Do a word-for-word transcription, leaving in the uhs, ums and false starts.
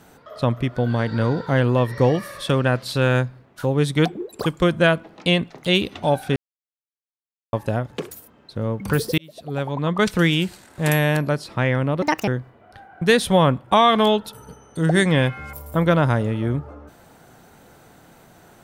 some people might know I love golf, so that's uh, always good to put that in a office of that. So prestige level number three, and let's hire another doctor. This one, Arnold Runge. I'm gonna hire you.